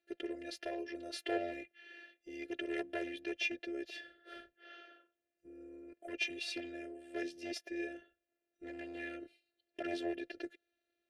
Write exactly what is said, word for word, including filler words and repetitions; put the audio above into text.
который у меня стал уже настольный и который я боюсь дочитывать. Очень сильное воздействие на меня производит эта